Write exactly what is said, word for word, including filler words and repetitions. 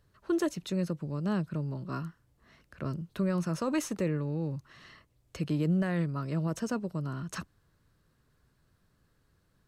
혼자 집중해서 보거나 그런 뭔가 그런 동영상 서비스들로 되게 옛날 막 영화 찾아보거나 작